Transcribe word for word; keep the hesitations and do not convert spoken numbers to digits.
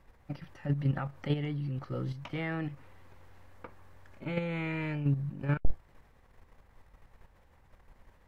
Minecraft has been updated. You can close it down. And uh,